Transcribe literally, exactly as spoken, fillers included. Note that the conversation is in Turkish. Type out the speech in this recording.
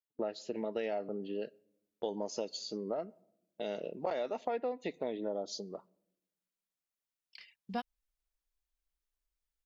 ulaştırmada yardımcı olması açısından e, bayağı da faydalı teknolojiler aslında.